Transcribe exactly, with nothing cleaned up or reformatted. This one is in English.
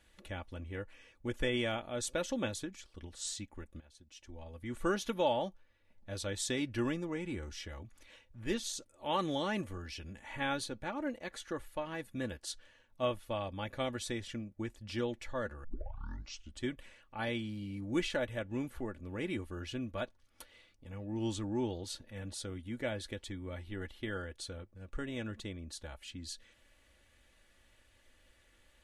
Kaplan here with a, uh, a special message, a little secret message to all of you. First of all, as I say during the radio show, this online version has about an extra five minutes of uh, my conversation with Jill Tarter Institute. I wish I'd had room for it in the radio version, but you know, rules are rules, and so you guys get to uh, hear it here. It's uh, pretty entertaining stuff. She's